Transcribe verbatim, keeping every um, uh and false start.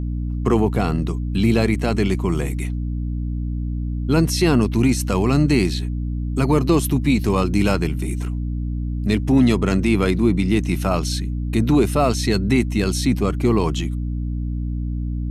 provocando l'ilarità delle colleghe. L'anziano turista olandese la guardò stupito al di là del vetro. Nel pugno brandiva i due biglietti falsi che due falsi addetti al sito archeologico